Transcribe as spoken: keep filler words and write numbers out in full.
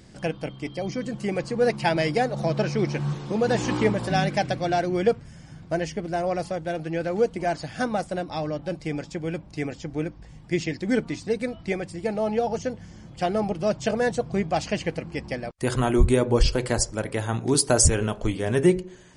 qilib turib ketgan. O'sha uchun temirchi bo'lsa kamaygan, xotir shu uchun. Bo'lmasa shu temirchilarning kattakonlari o'lib, mana shu bizlarning ola sohiblari dunyoda o'tdi, garchi hammasidan ham avloddan temirchi bo'lib, temirchi bo'lib pesh eltib yuribdi. Lekin temirchilikka non yog' uchun chandan bir dod chiqmagancha qo'yib boshqa ishga turib ketganlar. Texnologiya boshqa kasblarga ham o'z ta'sirini qo'yganidek,